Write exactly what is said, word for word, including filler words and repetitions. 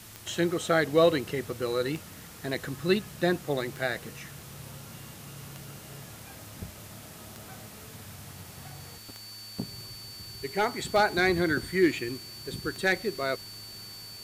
single-side welding capability, and a complete dent pulling package. The CompuSpot nine hundred Fusion is protected by a